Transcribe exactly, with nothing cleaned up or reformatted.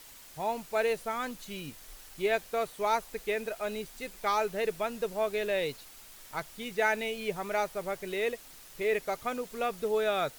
हम परेशान छी किएक तँ स्वास्थ्य केन्द्र अनिश्चित काल धरि बन्द भऽ गेल अछि आ की जाने ई हमरा सभक लेल फेर कखन उपलब्ध होयत।